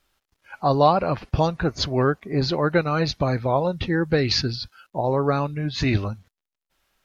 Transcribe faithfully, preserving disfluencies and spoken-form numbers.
A lot of Plunkett's work is organised by volunteer bases all around New Zealand.